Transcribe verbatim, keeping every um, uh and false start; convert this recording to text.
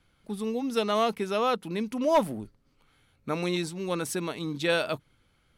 kuzungumza na wake za watu ni mtu mwovu. Na Mwenyezi Mungu anasema injaa